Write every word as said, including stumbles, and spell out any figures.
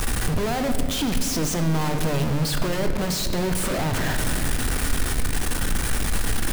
Blood of chiefs is in my veins, where it must stay forever.